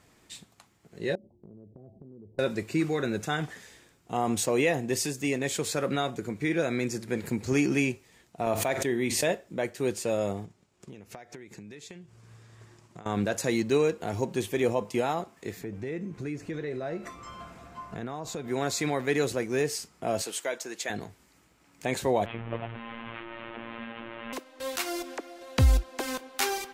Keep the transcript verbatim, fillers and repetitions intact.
Yep. Set up the keyboard and the time. Um, so yeah, this is the initial setup now of the computer. That means it's been completely uh, factory reset back to its uh, you know factory condition. Um, that's how you do it. I hope this video helped you out. If it did, please give it a like. And also, if you want to see more videos like this, uh, subscribe to the channel. Thanks for watching. Bye-bye.